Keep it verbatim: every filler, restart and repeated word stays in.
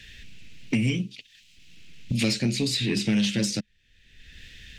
Mhm. Was ganz lustig ist, meine Schwester